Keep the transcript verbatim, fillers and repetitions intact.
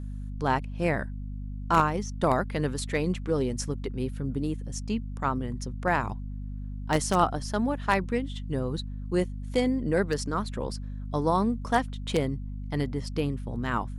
Black hair. Eyes, dark and of a strange brilliance, looked at me from beneath a steep prominence of brow. I saw a somewhat high-bridged nose with thin, nervous nostrils, a long cleft chin, and a disdainful mouth.